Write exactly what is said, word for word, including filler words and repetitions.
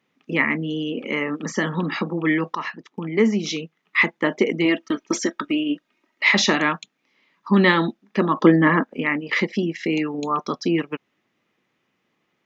يعني مثلا هم حبوب اللقاح بتكون لزجة حتى تقدر تلتصق بالحشرة. هنا كما قلنا يعني خفيفة وتطير